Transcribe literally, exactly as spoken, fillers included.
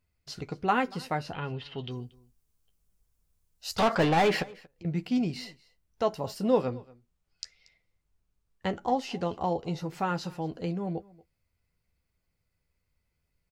wenselijke plaatjes waar ze aan moest voldoen. Strakke lijven in bikinis, dat was de norm. En als je dan al in zo'n fase van enorme